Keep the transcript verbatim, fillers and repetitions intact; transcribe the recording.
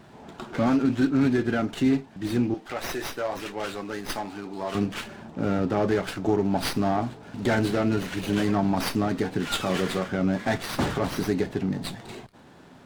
Ben ümid edirəm ki, bizim bu prosesdə Azərbaycanda insan hüquqlarının daha da yaxşı qorunmasına, gənclərin öz gücünə inanmasına gətirib çıxardacaq, yəni əks prosesə gətirməyəcək.